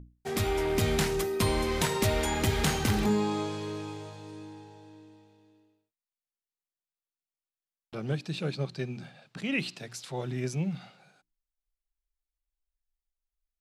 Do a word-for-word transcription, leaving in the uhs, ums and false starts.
Dann möchte ich euch noch den Predigttext vorlesen.